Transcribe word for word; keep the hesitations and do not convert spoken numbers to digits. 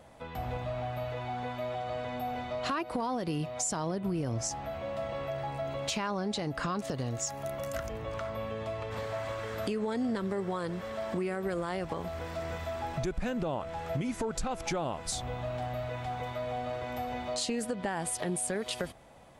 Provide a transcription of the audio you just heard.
High quality, solid wheels. Challenge and confidence. E one number one, we are reliable. Depend on me for tough jobs. Choose the best and search for